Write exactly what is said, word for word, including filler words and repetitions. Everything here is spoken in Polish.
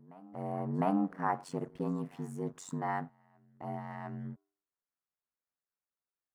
męka, cierpienie fizyczne,